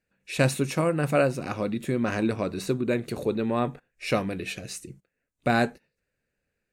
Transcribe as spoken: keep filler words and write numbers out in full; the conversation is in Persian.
شصت و چهار نفر از اهالی توی محل حادثه بودن که خود ما هم شاملش هستیم. بعد